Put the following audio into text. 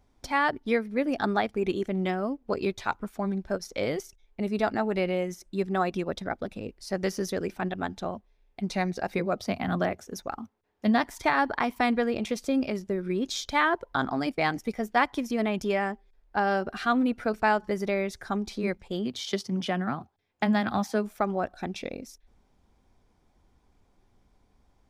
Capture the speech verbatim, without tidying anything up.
tab, you're really unlikely to even know what your top performing post is. And if you don't know what it is, you have no idea what to replicate. So this is really fundamental in terms of your website analytics as well. The next tab I find really interesting is the Reach tab on OnlyFans, because that gives you an idea of how many profile visitors come to your page just in general, and then also from what countries.